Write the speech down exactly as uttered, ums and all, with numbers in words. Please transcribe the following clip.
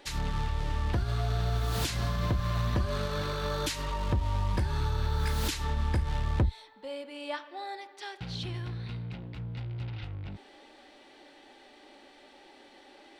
Baby, I wanna touch you.